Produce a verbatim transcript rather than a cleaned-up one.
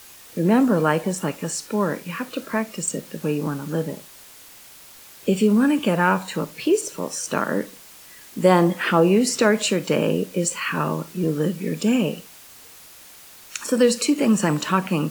Remember, life is like a sport. You have to practice it the way you want to live it. If you want to get off to a peaceful start, then how you start your day is how you live your day. So there's two things I'm talking